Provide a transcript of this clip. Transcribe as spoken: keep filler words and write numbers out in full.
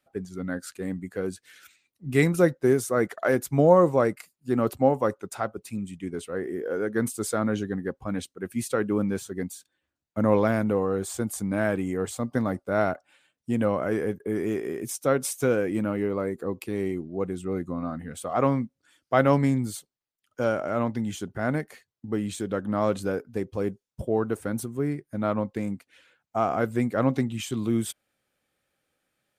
into the next game, because games like this, like it's more of like, you know, it's more of like the type of teams you do this, right? Against the Sounders, you're going to get punished. But if you start doing this against an Orlando or a Cincinnati or something like that, you know, I, it, it, it starts to, you know, you're like, okay, what is really going on here? So I don't, by no means, uh, I don't think you should panic, but you should acknowledge that they played poor defensively. And I don't think, uh, I think, I don't think you should lose